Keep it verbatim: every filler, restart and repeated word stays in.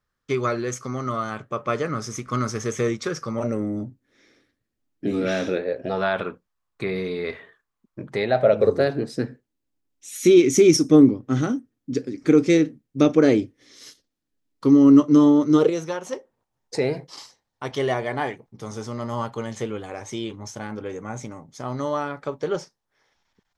Que igual es como no dar papaya, no sé si conoces ese dicho, es como no, No eh, dar, eh, no dar que tela para no. cortar, no sé. Sí, sí, supongo, ajá. Yo- creo que va por ahí. Como no, no, no arriesgarse Sí, a que le hagan algo. Entonces uno no va con el celular así, mostrándolo y demás, sino, o sea, uno va cauteloso.